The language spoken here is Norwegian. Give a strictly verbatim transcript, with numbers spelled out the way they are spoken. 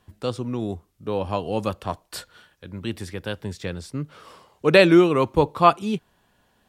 det som nå da har overtatt den britiske etterretningstjenesten. Og de lurer da på hva i